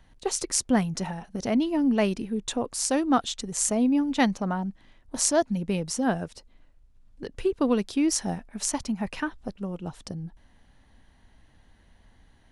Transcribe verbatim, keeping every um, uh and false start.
Just explain to her that any young lady who talks so much to the same young gentleman will certainly be observed, that people will accuse her of setting her cap at Lord Lufton."